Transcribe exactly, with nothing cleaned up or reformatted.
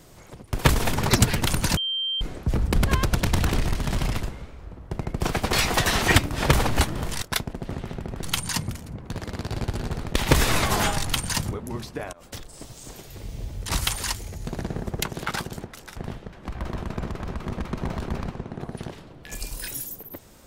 Whitworth's down.